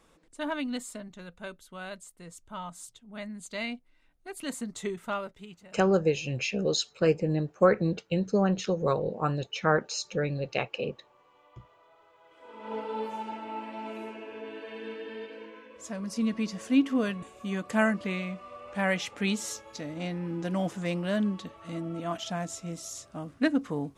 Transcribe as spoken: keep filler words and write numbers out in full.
So having listened to the Pope's words this past Wednesday, let's listen to Father Peter. Television shows played an important, influential role on the charts during the decade. So, Monsignor Peter Fleetwood, you're currently parish priest in the north of England, in the Archdiocese of Liverpool.